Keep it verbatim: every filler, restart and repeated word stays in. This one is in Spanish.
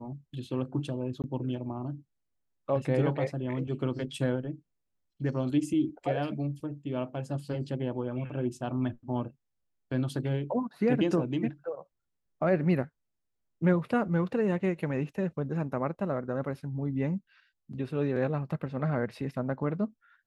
no. Yo solo escuchaba eso por mi hermana. Ok, Así que lo ok. pasaríamos, yo creo que chévere. De pronto, y si queda algún festival para esa fecha que ya podíamos revisar mejor. Entonces, no sé qué, Oh, qué cierto, piensas, dime. cierto. A ver, mira, me gusta, me gusta la idea que, que me diste después de Santa Marta, la verdad me parece muy bien. Yo se lo diré a las otras personas a ver si están de acuerdo.